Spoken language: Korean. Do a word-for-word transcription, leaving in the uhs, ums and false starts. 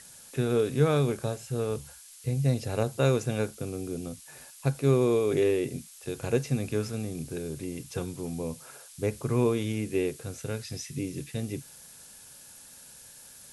저 유학을 가서 굉장히 잘 왔다고 생각드는 거는 학교에 저 가르치는 교수님들이 전부 뭐 맥그로 힐의 컨스트럭션 시리즈 편집